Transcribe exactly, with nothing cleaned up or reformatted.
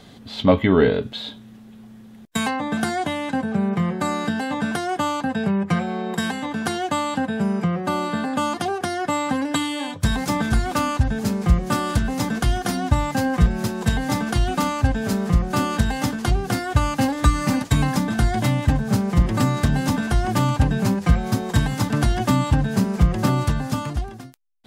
smoky ribs.